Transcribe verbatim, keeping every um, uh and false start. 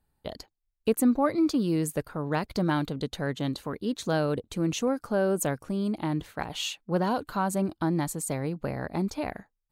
It's important to use the correct amount of detergent for each load to ensure clothes are clean and fresh without causing unnecessary wear and tear.